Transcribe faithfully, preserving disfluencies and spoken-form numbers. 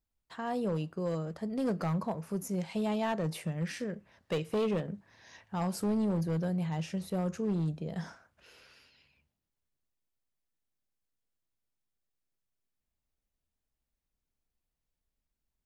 它有一个，它那个港口附近黑压压的全是北非人，然后所以我觉得你还是需要注意一点。